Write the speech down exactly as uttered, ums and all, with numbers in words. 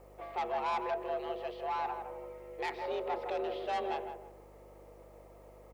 favorable pour nous ce soir. Merci parce que nous sommes